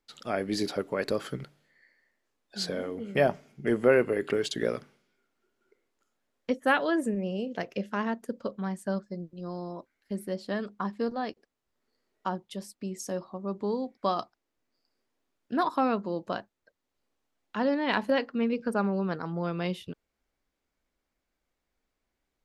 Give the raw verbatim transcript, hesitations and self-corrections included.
I visit her quite often. So mm. yeah, we're very, very close together. If that was me, like if I had to put myself in your position, I feel like I'd just be so horrible, but not horrible, but I don't know. I feel like maybe because I'm a woman, I'm more emotional.